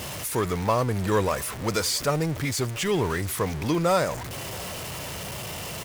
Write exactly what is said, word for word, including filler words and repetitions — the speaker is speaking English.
For the mom in your life with a stunning piece of jewelry from Blue Nile.